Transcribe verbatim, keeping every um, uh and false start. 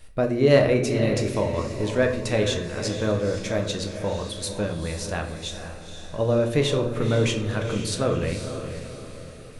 By the year eighteen eighty-four, his reputation as a builder of trenches and forts was firmly established, although official promotion had come slowly.